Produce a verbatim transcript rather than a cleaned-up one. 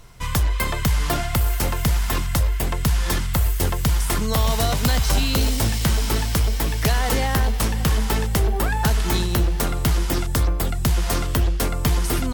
Снова в ночи горят